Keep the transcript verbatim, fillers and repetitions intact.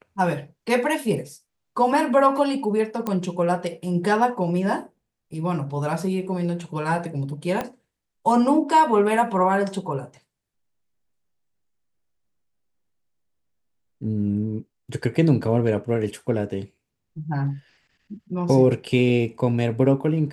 A ver, ¿qué prefieres? ¿Comer brócoli cubierto con chocolate en cada comida? Y bueno, podrás seguir comiendo chocolate como tú quieras. ¿O nunca volver a probar el chocolate? Mm, yo creo que nunca volveré a probar el chocolate, Ajá, no sé. porque comer brócoli en